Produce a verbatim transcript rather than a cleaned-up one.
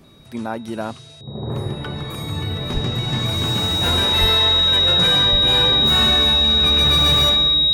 την Άγκυρα.